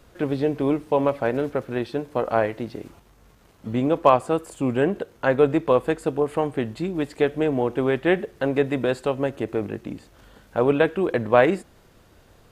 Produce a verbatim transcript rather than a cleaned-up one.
revision tool for my final preparation for I I T J E E. Being a pass-out student, I got the perfect support from FitG, which kept me motivated and get the best of my capabilities. I would like to advise